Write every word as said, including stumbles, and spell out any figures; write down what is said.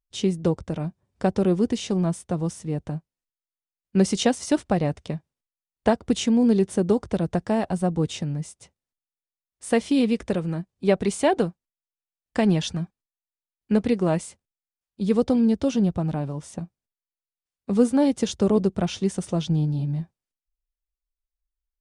честь доктора, который вытащил нас с того света. Но сейчас все в порядке. Так почему на лице доктора такая озабоченность? София Викторовна, я присяду? Конечно. Напряглась. Его тон мне тоже не понравился. Вы знаете, что роды прошли с осложнениями.